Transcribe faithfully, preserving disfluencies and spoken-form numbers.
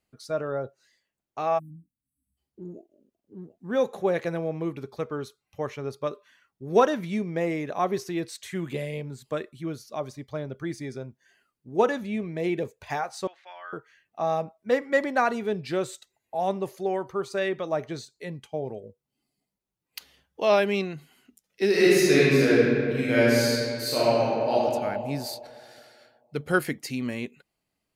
et cetera. Um, w- real quick, and then we'll move to the Clippers portion of this, but what have you made? Obviously it's two games, but he was obviously playing the preseason. What have you made of Pat so far? Um, maybe, maybe not even just on the floor per se, but like just in total. Well, I mean, it, it's things that you guys saw all the time. He's the perfect teammate.